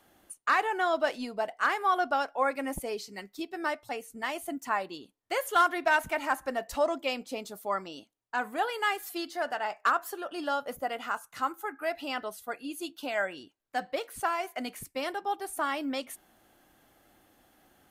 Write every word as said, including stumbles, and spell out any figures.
I don't know about you, but I'm all about organization and keeping my place nice and tidy. This laundry basket has been a total game changer for me. A really nice feature that I absolutely love is that it has comfort grip handles for easy carry. The big size and expandable design makes